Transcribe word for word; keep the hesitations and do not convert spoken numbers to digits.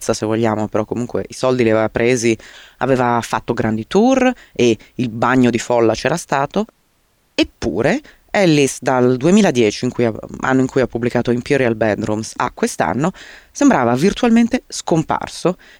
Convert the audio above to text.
se vogliamo, però comunque i soldi li aveva presi, aveva fatto grandi tour e il bagno di folla c'era stato. Eppure Ellis dal duemiladieci, in cui, anno in cui ha pubblicato Imperial Bedrooms, a quest'anno sembrava virtualmente scomparso